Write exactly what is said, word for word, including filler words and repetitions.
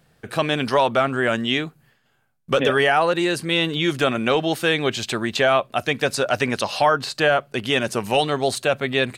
to come in and draw a boundary on you. But yeah. the reality is, man, you've done a noble thing, which is to reach out. I think that's a, I think it's a hard step. Again, it's a vulnerable step again.